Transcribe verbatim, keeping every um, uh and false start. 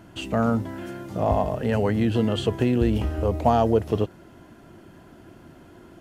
Stern, uh, you know, we're using a sapele uh, plywood for the